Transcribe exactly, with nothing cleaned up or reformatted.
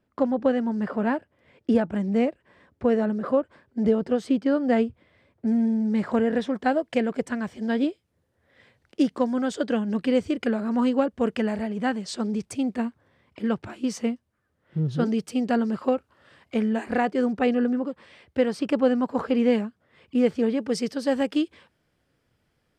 cómo podemos mejorar y aprender, pues a lo mejor de otro sitio donde hay mmm, mejores resultados, qué es lo que están haciendo allí. Y como nosotros, no quiere decir que lo hagamos igual, porque las realidades son distintas en los países, uh-huh. son distintas a lo mejor, en la ratio de un país no es lo mismo, que, pero sí que podemos coger ideas y decir, oye, pues si esto se hace aquí,